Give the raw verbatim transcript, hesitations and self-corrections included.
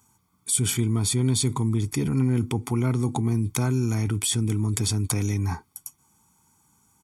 Sus filmaciones se convirtieron en el popular documental La erupción del Monte Santa Elena.